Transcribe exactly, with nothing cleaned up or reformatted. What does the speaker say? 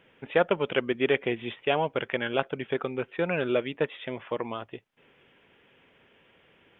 Uno scienziato potrebbe dire che esistiamo perché nell'atto di fecondazione nella vita ci siamo formati.